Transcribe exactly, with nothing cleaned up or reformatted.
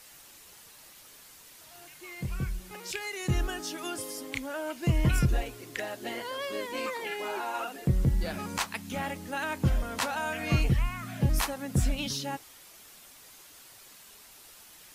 Traded in my truths and rubins, like the Batman of the wild. Yeah, I got a Glock in my Rari, seventeen shot.